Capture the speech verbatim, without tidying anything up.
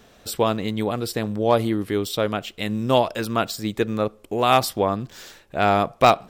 this one, and you'll understand why he reveals so much and not as much as he did in the last one. Uh, but